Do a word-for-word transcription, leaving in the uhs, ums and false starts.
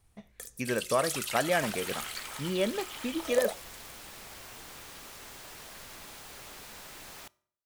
இதில் துறைக்கு கல்யாணம் கேட்குறான். நீ என்ன பிடிக்கிற